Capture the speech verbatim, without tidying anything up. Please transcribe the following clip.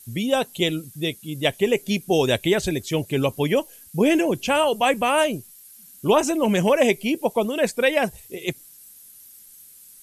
vida que de, de aquel equipo o de aquella selección que lo apoyó, bueno, chao, bye bye. Lo hacen los mejores equipos cuando una estrella eh,